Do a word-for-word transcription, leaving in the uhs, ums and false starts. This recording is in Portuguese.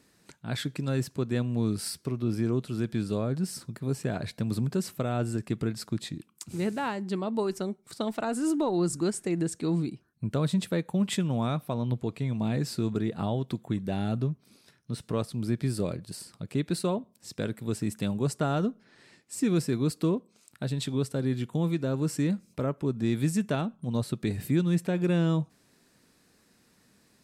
Acho que nós podemos produzir outros episódios. O que você acha? Temos muitas frases aqui para discutir. Verdade, uma boa. São, são frases boas. Gostei das que eu vi. Então a gente vai continuar falando um pouquinho mais sobre autocuidado nos próximos episódios. Ok, pessoal? Espero que vocês tenham gostado. Se você gostou, a gente gostaria de convidar você para poder visitar o nosso perfil no Instagram,